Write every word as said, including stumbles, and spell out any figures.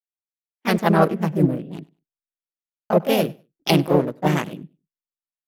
Hän sanoo yhä hymyillen. Okei, en kuullut väärin.